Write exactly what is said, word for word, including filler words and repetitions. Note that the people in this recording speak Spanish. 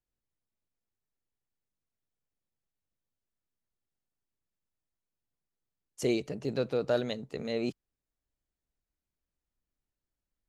Sí, te entiendo totalmente. Me vi